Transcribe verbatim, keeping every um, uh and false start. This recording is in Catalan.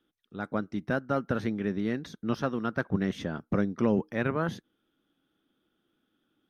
La quantitat d'altres ingredients no s'ha donat a conèixer, però inclou herbes.